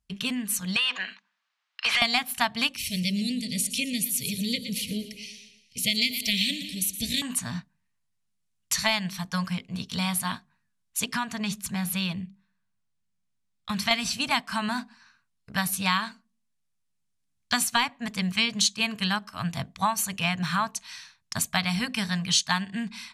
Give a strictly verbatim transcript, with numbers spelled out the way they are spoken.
beginnen zu leben. Wie sein letzter Blick von dem Munde des Kindes zu ihren Lippen flog, wie sein letzter Handkuss brannte. Tränen verdunkelten die Gläser, sie konnte nichts mehr sehen. Und wenn ich wiederkomme, übers Jahr? Das Weib mit dem wilden Stirngelock und der bronzegelben Haut, das bei der Hökerin gestanden,